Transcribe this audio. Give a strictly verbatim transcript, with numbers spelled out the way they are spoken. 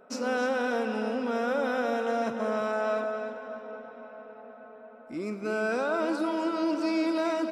الإنسان ما لها إذا زلزلت